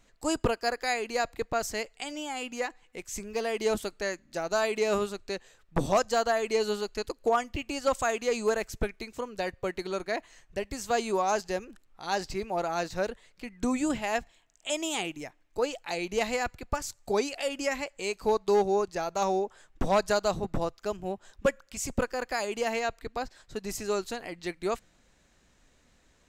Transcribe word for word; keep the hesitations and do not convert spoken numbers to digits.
कोई प्रकार का आइडिया आपके पास है, एनी आइडिया, एक सिंगल आइडिया हो सकता है, ज़्यादा आइडिया हो सकते हैं, बहुत ज़्यादा आइडियाज हो सकते हैं, तो quantities of idea you are expecting from that particular guy, that is why you asked him asked him और आस्क्ड हर कि do you have any idea, कोई आइडिया है आपके पास, कोई आइडिया है, एक हो, दो हो, ज़्यादा हो, बहुत ज़्यादा हो, बहुत कम हो, बट किसी प्रकार का आइडिया है आपके पास, so this is also an adjective of